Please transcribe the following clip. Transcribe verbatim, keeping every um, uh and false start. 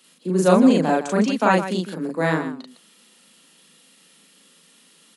He was only about twenty-five feet from the ground.